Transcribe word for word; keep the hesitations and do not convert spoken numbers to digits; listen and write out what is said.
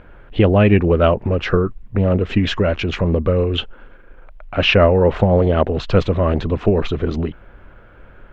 He alighted without much hurt, beyond a few scratches from the bows, a shower of falling apples testifying to the force of his leap.